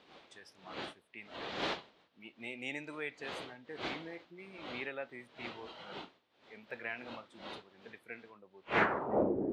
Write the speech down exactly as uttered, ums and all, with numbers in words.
వచ్చేసి March fifteenth. నేను ఎందుకు వెయిట్ చేస్తాను అంటే రీమేక్ని మీరు ఎలా తీసి తీయబోతున్నారు, ఎంత గ్రాండ్గా మాకు చూపించబోతుంది, ఎంత డిఫరెంట్గా ఉండబోతుంది.